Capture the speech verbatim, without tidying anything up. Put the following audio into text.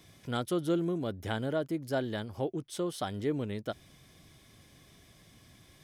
कृष्णाचो जल्म मध्यानरातीक जाल्ल्यान हो उत्सव सांजे मनयतात.